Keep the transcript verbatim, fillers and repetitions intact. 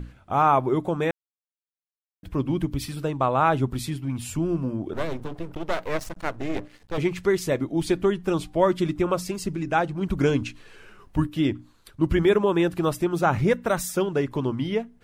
Ah, eu começo produto, eu preciso da embalagem, eu preciso do insumo, né? Então tem toda essa cadeia. Então a gente percebe, o setor de transporte ele tem uma sensibilidade muito grande, porque no primeiro momento que nós temos a retração da economia,